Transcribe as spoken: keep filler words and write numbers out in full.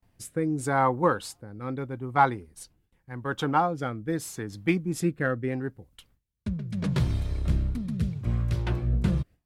Things are worse than under the Duvaliers. I'm Bertrand Miles, and this is B B C Caribbean Report.